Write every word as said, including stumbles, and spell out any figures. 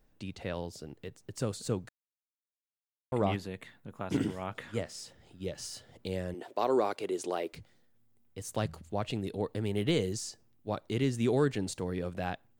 details, and it's it's so so good. The music, the classic rock. Yes, yes. And Bottle Rocket is like, it's like watching the, or I mean, it is what it is the origin story of that